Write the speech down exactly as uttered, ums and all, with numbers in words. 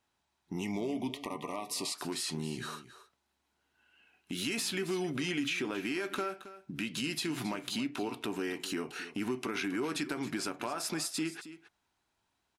не могут пробраться сквозь них. Если вы убили человека, бегите в Маки Порто-Векьо, и вы проживете там в безопасности